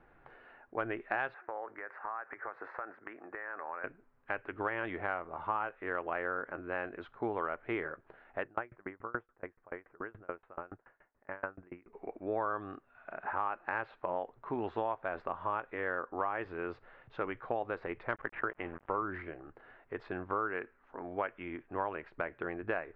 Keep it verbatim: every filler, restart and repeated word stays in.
When the asphalt gets hot because the sun's beating down on it, at the ground you have a hot air layer, and then it's cooler up here. At night the reverse takes place. There is no sun, and the warm, uh, hot asphalt cools off as the hot air rises. So we call this a temperature inversion. It's inverted from what you normally expect during the day.